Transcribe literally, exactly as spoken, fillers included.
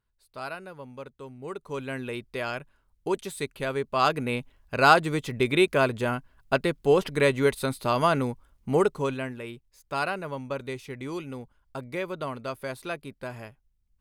ਸਤਾਰਾਂ ਨਵੰਬਰ ਤੋਂ ਮੁੜ ਖੋਲ੍ਹਣ ਲਈ ਤਿਆਰ ਉੱਚ ਸਿੱਖਿਆ ਵਿਭਾਗ ਨੇ ਰਾਜ ਵਿੱਚ ਡਿਗਰੀ ਕਾਲਜਾਂ ਅਤੇ ਪੋਸਟ ਗ੍ਰੈਜੁਏਟ ਸੰਸਥਾਵਾਂ ਨੂੰ ਮੁੜ ਖੋਲ੍ਹਣ ਲਈ ਸਤਾਰਾਂ ਨਵੰਬਰ ਦੇ ਸ਼ਡਿਊਲ ਨੂੰ ਅੱਗੇ ਵਧਾਉਣ ਦਾ ਫੈਸਲਾ ਕੀਤਾ ਹੈ।